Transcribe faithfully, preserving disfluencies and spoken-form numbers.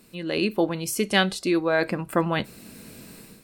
you leave or when you sit down to do your work and from when